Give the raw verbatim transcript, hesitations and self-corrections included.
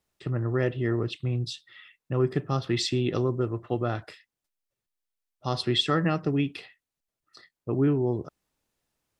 come in red here, which means, you know, we could possibly see a little bit of a pullback, possibly starting out the week, but we will